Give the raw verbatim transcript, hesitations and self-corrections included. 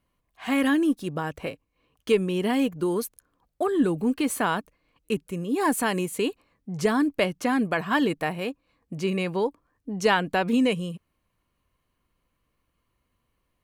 حیرانی کی بات ہے کہ میرا ایک دوست ان لوگوں کے ساتھ اتنی آسانی سے جان پہچان بڑھا لیتا ہے جنہیں وہ جانتا بھی نہیں۔